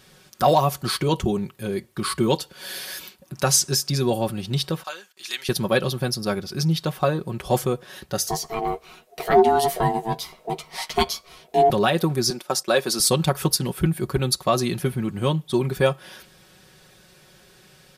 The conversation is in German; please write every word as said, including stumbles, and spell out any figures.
dauerhaften Störton äh, gestört. Das ist diese Woche hoffentlich nicht der Fall. Ich lehne mich jetzt mal weit aus dem Fenster und sage, das ist nicht der Fall und hoffe, dass das eine grandiose Folge wird mit Stritt in der Leitung. Wir sind fast live. Es ist Sonntag vierzehn Uhr fünf. Ihr könnt uns quasi in fünf Minuten hören, so ungefähr.